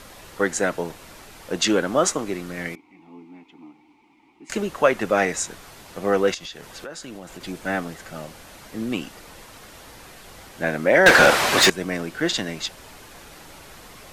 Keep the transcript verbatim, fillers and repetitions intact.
For example, a Jew and a Muslim getting married in holy matrimony. This can be quite divisive of a relationship, especially once the two families come and meet. Now in America, which is a mainly Christian nation,